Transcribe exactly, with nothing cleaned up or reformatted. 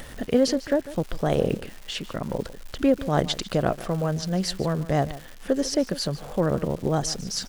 But it is a dreadful plague, she grumbled, to be obliged to get up from one's nice warm bed for the sake of some horrid old lessons.